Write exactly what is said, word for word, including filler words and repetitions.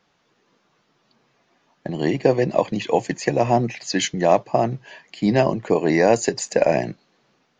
Ein reger, wenn auch nicht offizieller Handel zwischen Japan, China und Korea setzte ein.